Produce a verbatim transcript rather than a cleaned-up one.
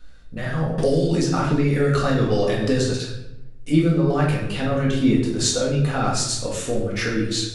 Now all is utterly irreclaimable and desert. Even the lichen cannot adhere to the stony casts of former trees.